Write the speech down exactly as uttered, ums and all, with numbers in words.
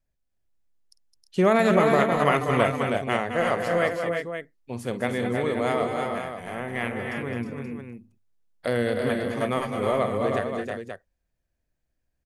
คิดว่าน่าจะประมาณประมาณคนแบบคนแบบอ่าก็แบบช่วยช่วยส่งเสริมการเรียนรู้หรือว่าแบบว่าหางานแบบที่มันเออเหมือนภายนอกหรือว่าแบบรู้จักรู้จัก